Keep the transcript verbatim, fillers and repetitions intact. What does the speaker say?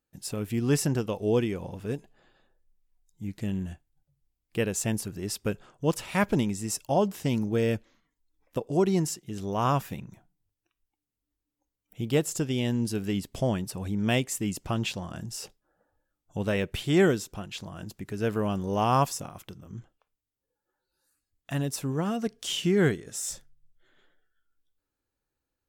And so if you listen to the audio of it, you can get a sense of this. But what's happening is this odd thing where the audience is laughing. He gets to the ends of these points, or he makes these punchlines, or they appear as punchlines because everyone laughs after them. And it's rather curious.